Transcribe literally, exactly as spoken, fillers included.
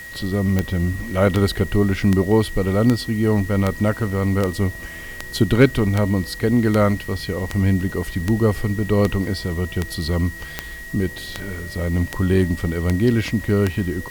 Zusammen mit dem Leiter des katholischen Büros bei der Landesregierung, Bernhard Nacke, waren wir also zu dritt und haben uns kennengelernt, was ja auch im Hinblick auf die Buga von Bedeutung ist. Er wird ja zusammen mit äh, seinem Kollegen von der Evangelischen Kirche, die